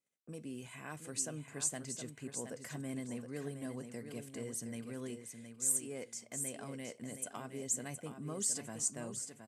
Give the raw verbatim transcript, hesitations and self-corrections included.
maybe half or some percentage of people that come in and they really know what their gift is and they really see it and they own it and it's obvious. And I think most of us, though,